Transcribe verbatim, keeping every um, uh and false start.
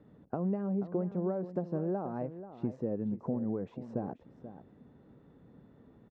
"Oh, now he's going to roast us alive," she said in the corner where she sat.